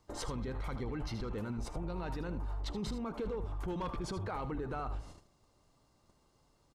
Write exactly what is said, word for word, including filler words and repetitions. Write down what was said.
선제 타격을 지저대는 송강아지는 청승맞게도 범 앞에서 까불대다